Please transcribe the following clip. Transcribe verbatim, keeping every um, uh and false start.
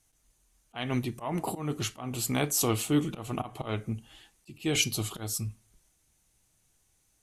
Ein um die Baumkrone gespanntes Netz soll Vögel davon abhalten, die Kirschen zu fressen.